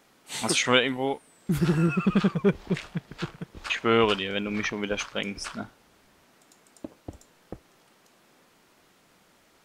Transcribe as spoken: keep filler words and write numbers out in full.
Hast du schon wieder irgendwo... Ich schwöre dir, wenn du mich schon wieder sprengst, ne?